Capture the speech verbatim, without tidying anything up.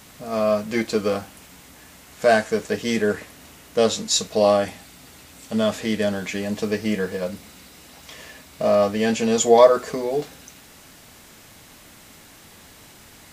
uh, due to the fact that the heater doesn't supply enough heat energy into the heater head. Uh, the engine is water cooled.